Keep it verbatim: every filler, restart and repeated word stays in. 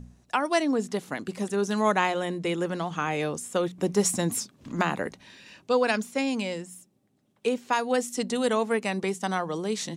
Our wedding was different because it was in Rhode Island. They live in Ohio, so the distance mattered. But what I'm saying is, if I was to do it over again based on our relationship,